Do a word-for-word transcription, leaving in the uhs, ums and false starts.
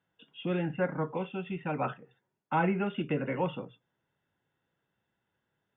Suelen ser rocosos y salvajes, áridos y pedregosos.